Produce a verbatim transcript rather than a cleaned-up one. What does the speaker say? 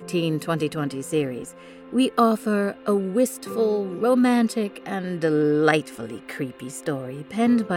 Teen twenty twenty series, we offer a wistful, romantic, and delightfully creepy story penned by